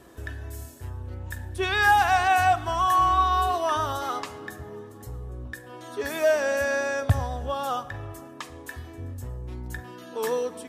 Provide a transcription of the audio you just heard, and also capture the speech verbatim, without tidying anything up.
Tu es mon roi, tu es mon roi. Oh, tu